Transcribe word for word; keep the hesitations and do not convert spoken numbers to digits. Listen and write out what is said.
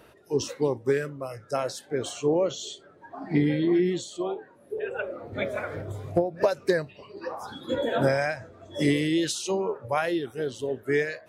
os problemas das pessoas e isso poupa tempo, né? E isso vai resolver